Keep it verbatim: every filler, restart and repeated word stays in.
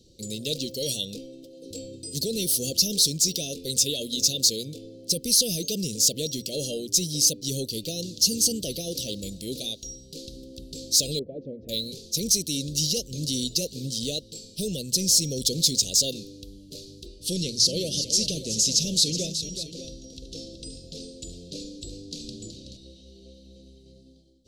明年一月舉行。如果你符合參選資格並且有意參選，就必須喺今年十一月九號至二十二號期間親身遞交提名表格。想了解詳情，請致電二一五二一五二一向民政事務總署查詢。歡迎所有合資格人士參選㗎。